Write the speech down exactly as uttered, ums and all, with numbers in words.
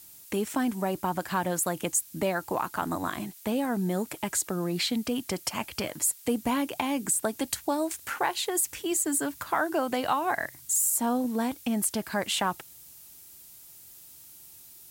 They find ripe avocados like it's their guac on the line. They are milk expiration date detectives. They bag eggs like the twelve precious pieces of cargo they are. So let Instacart shop